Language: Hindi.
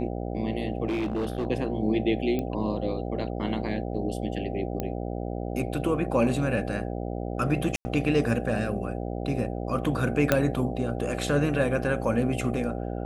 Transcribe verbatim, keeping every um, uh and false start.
मैंने थोड़ी दोस्तों के साथ मूवी देख ली और थोड़ा खाना खाया तो उसमें चली गई पूरी। एक तो तू अभी कॉलेज में रहता है, अभी तू छुट्टी के लिए घर पे आया हुआ है, ठीक है, और तू घर पे ही गाड़ी ठोक दिया तो एक्स्ट्रा दिन रहेगा, तेरा कॉलेज भी छूटेगा।